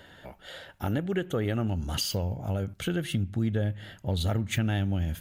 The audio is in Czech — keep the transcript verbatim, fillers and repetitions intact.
A nebude to jenom maso, ale především půjde o zaručené moje